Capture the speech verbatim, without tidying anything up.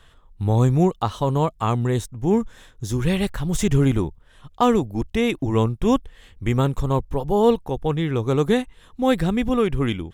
মই মোৰ আসনৰ আৰ্মৰেষ্টবোৰ জোৰেৰে খামুচি ধৰিলোঁ আৰু গোটেই উৰণটোত বিমানখনৰ প্ৰবল কঁপনিৰ লগে লগে মই ঘামিবলৈ ধৰিলোঁ